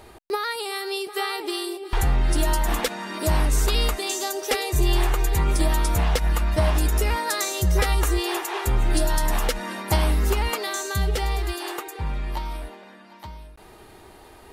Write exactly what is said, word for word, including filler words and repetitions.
Miami, baby. Yeah, yeah, she think I'm crazy. Yeah, baby girl, I ain't crazy. Yeah, and you're not my baby.